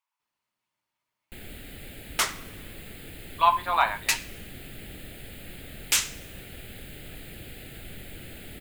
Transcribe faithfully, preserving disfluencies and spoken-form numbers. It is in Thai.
รอบที่เท่าไหร่อันนี้